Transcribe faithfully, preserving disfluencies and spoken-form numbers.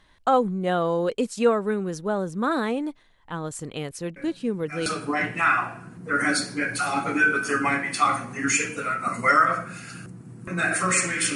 "Oh, no, it's your room as well as mine," Allison answered good-humoredly. As of right now, there hasn't been talk of it, but there might be talk of leadership that I'm not aware of. In that first week's